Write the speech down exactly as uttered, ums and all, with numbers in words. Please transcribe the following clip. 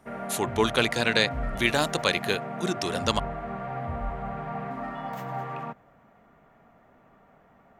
Football കളിക്കാരുടെ വിടാത്ത പരിക്ക് ഒരു ദുരന്തമാണ്.